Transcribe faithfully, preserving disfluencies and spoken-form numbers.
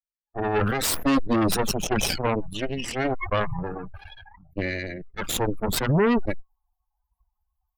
euh, respect des associations dirigées par euh, des personnes concernées,